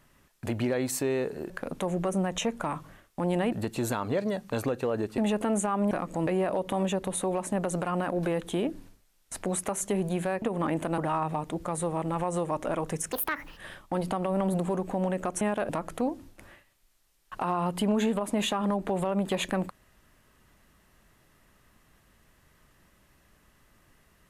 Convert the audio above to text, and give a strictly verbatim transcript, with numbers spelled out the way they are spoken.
Vybírají si... To vůbec nečeká. Oni nej... Děti záměrně? Nezletělé děti? Tím, že ten záměr je o tom, že to jsou vlastně bezbranné oběti. Spousta z těch dívek jdou na internet dávat, ukazovat, navazovat erotický vztah. Oni tam jdou jenom z důvodu komunikace taktu. A ti muži vlastně šáhnou po velmi těžkém